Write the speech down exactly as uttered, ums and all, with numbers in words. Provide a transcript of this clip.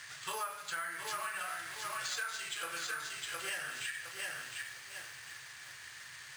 Pull up the target, join up, join, assess each other, assess each other, again, again.